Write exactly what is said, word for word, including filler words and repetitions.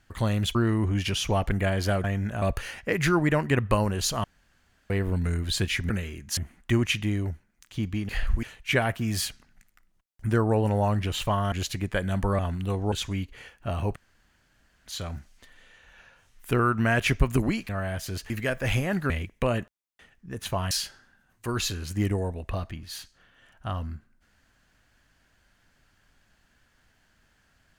claims. Drew, who's just swapping guys out. And, uh, hey, Drew, we don't get a bonus on waiver moves that you grenades. Do what you do. Keep beating. We, jockeys, they're rolling along just fine. Just to get that number, um, they'll roll this week. Uh, hope so. Third matchup of the week, our asses. You've got the hand grenade, but it's fine. Versus the adorable puppies. Um,